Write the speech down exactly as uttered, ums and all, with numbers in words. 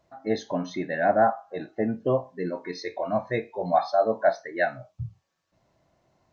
es considerada el centro de lo que se conoce como asado castellano.